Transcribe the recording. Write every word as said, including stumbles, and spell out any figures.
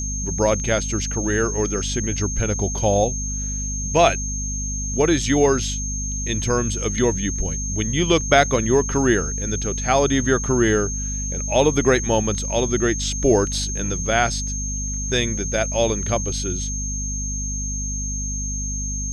of a broadcaster's career or their signature pinnacle call. But what is yours in terms of your viewpoint? When you look back on your career and the totality of your career and all of the great moments, all of the great sports, and the vast thing that that all encompasses,